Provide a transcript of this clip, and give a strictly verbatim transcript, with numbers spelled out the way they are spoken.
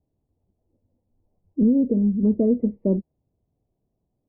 Regan was out of the